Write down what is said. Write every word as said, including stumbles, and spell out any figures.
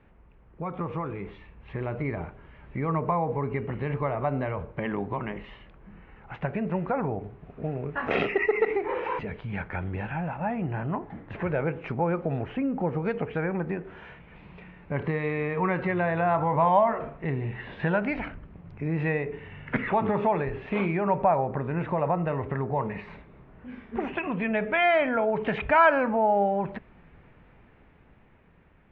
Cuatro soles se la tira. Yo no pago porque pertenezco a la banda de los pelucones. Hasta que entra un calvo. Uno. Y aquí ya cambiará la vaina, ¿no? Después de haber chupado yo como cinco sujetos que se habían metido. Este, una chela helada, por favor. Eh, se la tira. Y dice, cuatro soles. Sí, yo no pago, pertenezco a la banda de los pelucones. Pero usted no tiene pelo, usted es calvo. Usted...